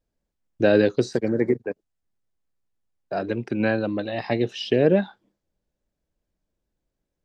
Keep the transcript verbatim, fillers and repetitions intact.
ده ده قصة جميلة جدا. اتعلمت ان انا لما الاقي حاجة في الشارع.